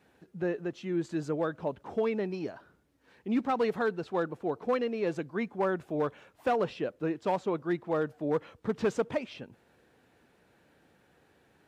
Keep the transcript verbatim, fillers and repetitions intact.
that, that's used is a word called koinonia. And you probably have heard this word before. Koinonia is a Greek word for fellowship. It's also a Greek word for participation.